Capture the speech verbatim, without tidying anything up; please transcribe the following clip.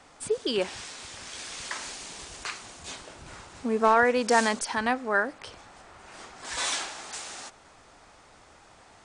See, we've already done a ton of work.